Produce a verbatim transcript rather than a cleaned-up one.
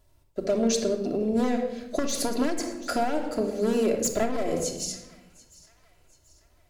Потому что вот мне хочется узнать, как вы справляетесь.